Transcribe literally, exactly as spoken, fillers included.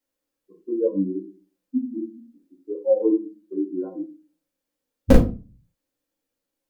sur ce dernier, tout de suite, enregistré la rue.